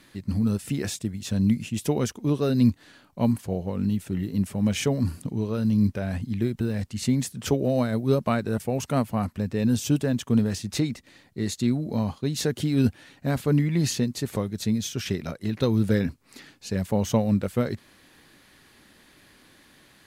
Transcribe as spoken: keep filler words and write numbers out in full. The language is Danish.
nitten firs, det viser en ny historisk udredning om forholdene ifølge Information. Udredningen, der i løbet af de seneste to år er udarbejdet af forskere fra blandt andet Syddansk Universitet, S D U og Rigsarkivet, er for nylig sendt til Folketingets Social- og Ældreudvalg. Særforsorgen, der før i